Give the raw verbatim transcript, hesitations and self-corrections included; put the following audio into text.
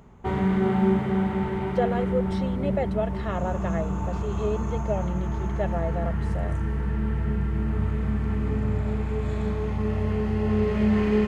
Dylai fod tri neu bedwar car ar gael, felly hen ddigon i ni gyd gyrraedd ar amser.